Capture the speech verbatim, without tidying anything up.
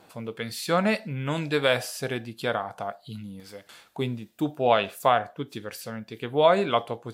fondo pensione non deve essere dichiarata in I S E E, quindi tu puoi fare tutti i versamenti che vuoi, la tua posizione